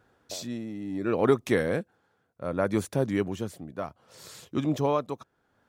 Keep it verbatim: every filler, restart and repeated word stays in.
씨를 어렵게 라디오 스타디오에 모셨습니다. 요즘 저와 또